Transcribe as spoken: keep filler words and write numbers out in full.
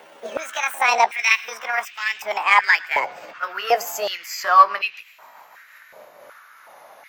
Who's going to sign up for that? Who's going to respond to an ad like that? But we have seen so many